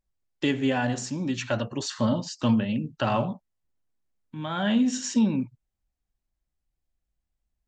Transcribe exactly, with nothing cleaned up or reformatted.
Teve área, assim, dedicada para os fãs também e tal. Mas, assim,